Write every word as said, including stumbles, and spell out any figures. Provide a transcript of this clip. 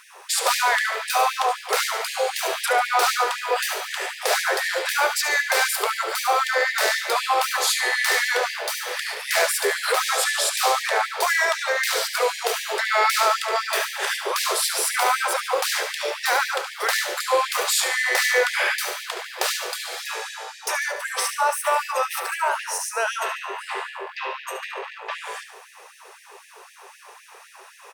Свою толпу утром я не дам тебе спокойной ночи. Если хочешь, чтоб я был лишь другом, лучше сразу меня прикончи. Ты пришла снова в красном.